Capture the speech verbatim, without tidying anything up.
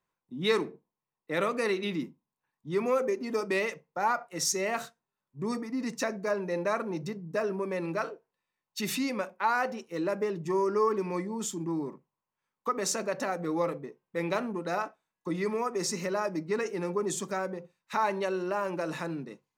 yeru e rogere ɗiɗi yimoɓe ɗiɗo ɓe Pape e Cheikh duuɓi ɗiɗi caggal nde darni diddal mumen ngal cifima aadi e label jololi mo Youssou Ndour ko ɓe sagataɓe worɓe ɓe ganduɗa ko yimoɓe sehelaɓe gila ina goni sukaɓe ha nyallagal hande